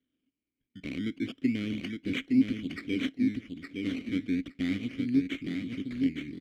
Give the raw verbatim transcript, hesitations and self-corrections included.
Damit ist gemeint, das Gute vom Schlechten, vom Schlechten, das Wahre vom Nutzlose zu trennen.